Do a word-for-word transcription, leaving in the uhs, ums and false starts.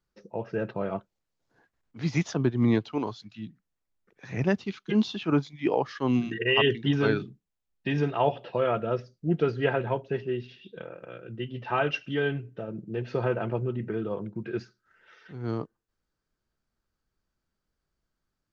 auch sehr teuer. Wie sieht es dann mit den Miniaturen aus? Sind die relativ günstig oder sind die auch schon Nee, die sind, die sind auch teuer. Das ist gut, dass wir halt hauptsächlich äh, digital spielen. Dann nimmst du halt einfach nur die Bilder und gut ist. Ja.